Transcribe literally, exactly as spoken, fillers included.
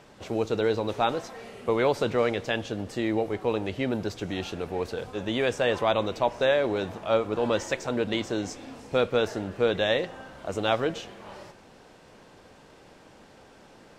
water there is on the planet, but we're also drawing attention to what we're calling the human distribution of water. The U S A is right on the top there with, uh, with almost six hundred litres per person per day as an average.